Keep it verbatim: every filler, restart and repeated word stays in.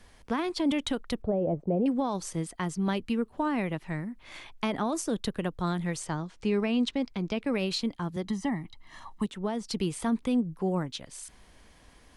Blanche undertook to play as many waltzes as might be required of her, and also took it upon herself the arrangement and decoration of the dessert, which was to be something gorgeous.